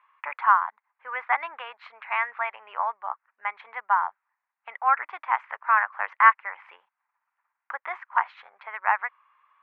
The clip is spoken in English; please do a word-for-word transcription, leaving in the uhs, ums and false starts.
Doctor Todd, who was then engaged in translating the old book mentioned above, in order to test the chronicler's accuracy, put this question to the Reverend